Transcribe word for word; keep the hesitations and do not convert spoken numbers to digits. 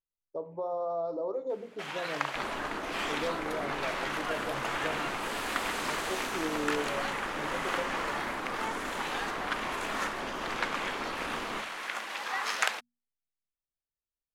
طب آه، لو رجع بيك الزمن وقال لي يعني لو حبيت ارجع بالزمن هتخش آه، تحب تعيش في انهي عصر؟